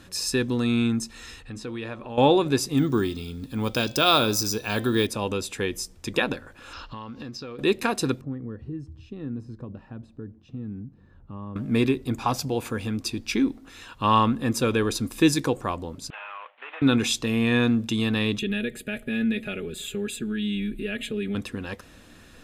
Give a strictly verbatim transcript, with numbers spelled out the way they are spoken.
siblings. And so we have all of this inbreeding. And what that does is it aggregates all those traits together. Um, and so it got to the point where his chin, this is called the Habsburg chin, um, made it impossible for him to chew. Um, and so there were some physical problems. Didn't understand D N A genetics back then. They thought it was sorcery. He actually went through an